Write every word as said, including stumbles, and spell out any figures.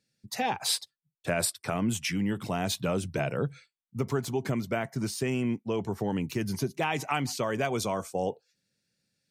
Test. Test comes, junior class does better. The principal comes back to the same low-performing kids and says, guys, I'm sorry, that was our fault.